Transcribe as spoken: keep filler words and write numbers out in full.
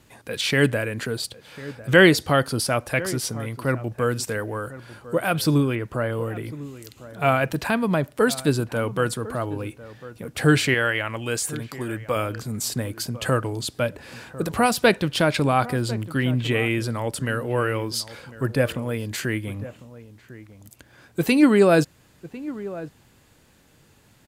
that shared that interest. The various parks of South Texas and the incredible birds there were were absolutely a priority. Uh, at the time of my first visit, though, birds were probably you know, tertiary on a list that included bugs and snakes and turtles, but, but the prospect of chachalakas and green jays and Altamira orioles were definitely intriguing. The thing you realize... The thing you realize